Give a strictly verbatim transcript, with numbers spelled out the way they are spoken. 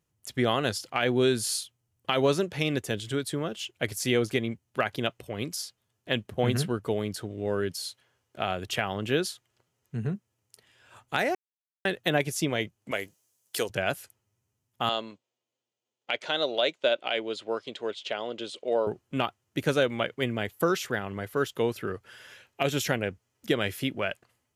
to be honest, I was I wasn't paying attention to it too much. I could see I was getting racking up points, and points mm-hmm. were going towards uh, the challenges. Mm-hmm. I and I could see my my kill death. Um, I kind of like that I was working towards challenges, or not, because I my in my first round, my first go through, I was just trying to get my feet wet.